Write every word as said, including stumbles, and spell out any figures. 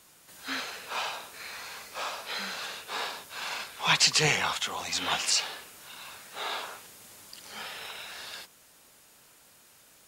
Why today, after all these months?